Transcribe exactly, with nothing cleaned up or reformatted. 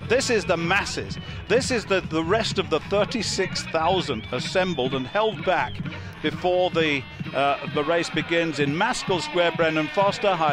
This is the masses. This is the, the rest of the thirty-six thousand assembled and held back before the, uh, the race begins in Maskell Square, Brendan Foster.